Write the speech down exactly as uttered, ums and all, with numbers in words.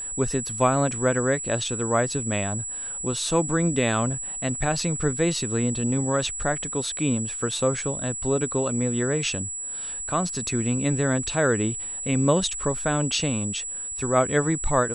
with its violent rhetoric as to the rights of man, was sobering down and passing pervasively into numerous practical schemes for social and political amelioration, constituting in their entirety a most profound change throughout every part